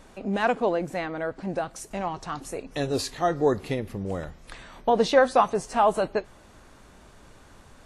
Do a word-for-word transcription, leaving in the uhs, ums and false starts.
medical examiner conducts an autopsy. And this cardboard came from where? Well, the sheriff's office tells us that